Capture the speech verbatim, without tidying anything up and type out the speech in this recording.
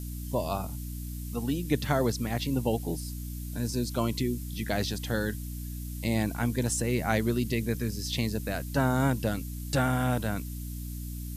uh, the lead guitar was matching the vocals as it was going to, as you guys just heard. And I'm going to say I really dig that there's this change of that dun, dun, dun, dun.